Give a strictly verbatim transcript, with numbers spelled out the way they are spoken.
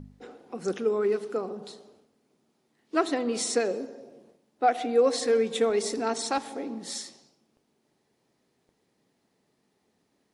of the glory of God. Not only so, but we also rejoice in our sufferings,